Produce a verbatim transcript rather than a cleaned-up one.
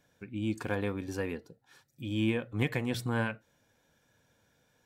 и королевы Елизаветы. И мне, конечно,